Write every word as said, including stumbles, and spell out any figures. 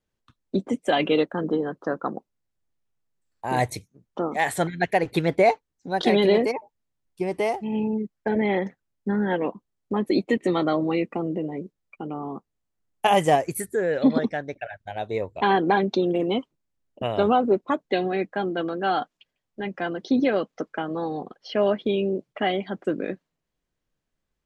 いつつあげる感じになっちゃうかも。えっあーち、いと、や、その中で決めて。その中決めるで決めて。決めて。えーっとね、なんだろう。まずいつつまだ思い浮かんでないから、あー、じゃあ、いつつ思い浮かんでから並べようか。あ、ランキングね。えっと、うん。まずパッて思い浮かんだのが、なんかあの企業とかの商品開発部